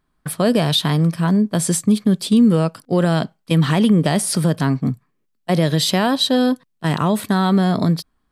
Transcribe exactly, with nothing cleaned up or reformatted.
Erfolge erscheinen kann, das ist nicht nur Teamwork oder dem Heiligen Geist zu verdanken. Bei der Recherche, bei Aufnahme und